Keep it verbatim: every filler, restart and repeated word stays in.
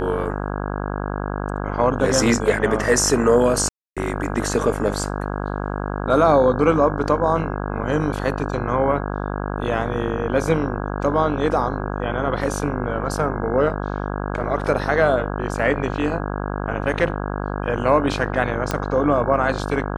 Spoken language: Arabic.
الحوار ده جامد لذيذ يعني، يعني اه. بتحس ان هو س- بيديك ثقة في نفسك. لا لا، هو دور الأب طبعا مهم في حتة إن هو يعني لازم طبعا يدعم. يعني أنا بحس إن مثلا بابايا كان أكتر حاجة بيساعدني فيها، أنا فاكر اللي هو بيشجعني. يعني مثلا كنت أقول له يا بابا أنا عايز أشترك